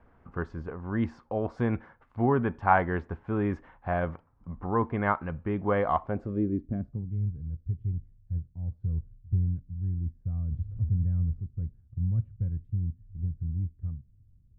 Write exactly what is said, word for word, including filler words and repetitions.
versus Reese Olson for the Tigers. The Phillies have broken out in a big way offensively these past couple games, and the pitching has also been really solid, just up and down. This looks like a much better team against some weak competition.